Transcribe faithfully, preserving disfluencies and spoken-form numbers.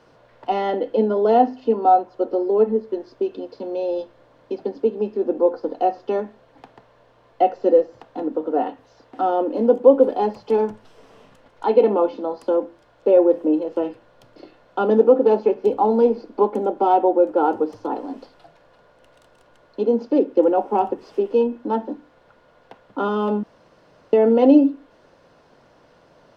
And in the last few months, what the Lord has been speaking to me, he's been speaking to me through the books of Esther, Exodus, and the book of Acts. Um, in the book of Esther, I get emotional, so bear with me as I... Um, in the book of Esther, it's the only book in the Bible where God was silent. He didn't speak. There were no prophets speaking, nothing. Um, there are many